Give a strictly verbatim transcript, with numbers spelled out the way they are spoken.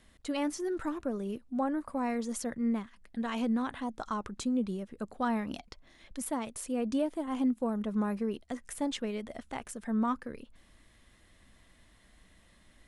To answer them properly, one requires a certain knack, and I had not had the opportunity of acquiring it. Besides, the idea that I had formed of Marguerite accentuated the effects of her mockery.